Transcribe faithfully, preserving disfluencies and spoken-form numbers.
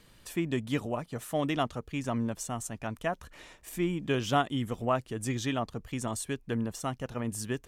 fille de Guy Roy, qui a fondé l'entreprise en dix-neuf cent cinquante-quatre, fille de Jean-Yves Roy, qui a dirigé l'entreprise ensuite de dix-neuf cent quatre-vingt-dix-huit